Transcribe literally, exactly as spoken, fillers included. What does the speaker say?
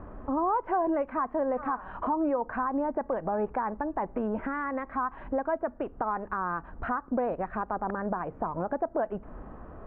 อ๋อเชิญเลยค่ะเชิญเลยค่ะห้องโยคะเนี่ยจะเปิดบริการตั้งแต่ตีห้านะคะแล้วก็จะปิดตอนอ่าพักเบรกอะค่ะตอนประมาณบ่ายสองแล้วก็จะเปิดอีก